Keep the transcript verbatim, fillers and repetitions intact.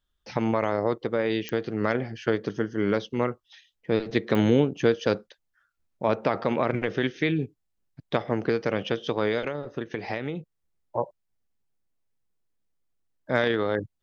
تحمرها، هحط بقى ايه شوية الملح، شوية الفلفل الأسمر، شوية الكمون، شوية شطة، وأقطع كام قرن فلفل، أقطعهم كده ترنشات صغيرة، فلفل حامي. أه. أيوه أيوه.